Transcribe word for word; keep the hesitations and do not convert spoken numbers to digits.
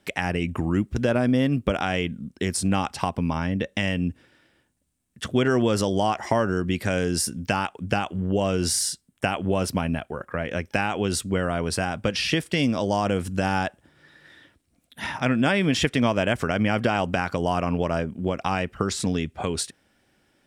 at a group that I'm in, but I it's not top of mind. And Twitter was a lot harder because that that was that was my network, right? Like that was where I was at. But shifting a lot of that, I don't not even shifting all that effort. I mean, I've dialed back a lot on what I what I personally post.